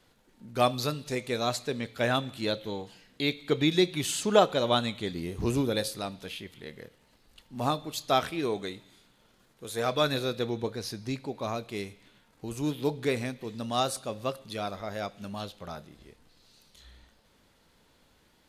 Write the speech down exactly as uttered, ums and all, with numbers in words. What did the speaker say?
गामजन थे कि रास्ते में क़याम किया तो एक कबीले की सुलह करवाने के लिए हुजूर अलैहिस्सलाम तशरीफ़ ले गए। वहाँ कुछ ताख़ीर हो गई तो सहाबा ने हज़रत अबू बकर सिद्दीक़ को कहा कि हुजूर रुक गए हैं तो नमाज का वक्त जा रहा है, आप नमाज पढ़ा दीजिए।